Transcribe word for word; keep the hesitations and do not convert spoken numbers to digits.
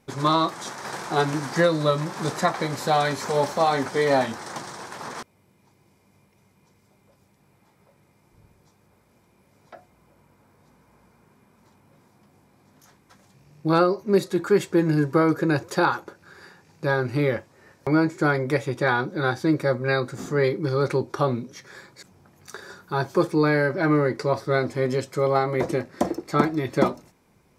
March and drill them the tapping size for five B A. Well, Mister Crispin has broken a tap down here. I'm going to try and get it out, and I think I've been able to free it with a little punch. I've put a layer of emery cloth around here just to allow me to tighten it up.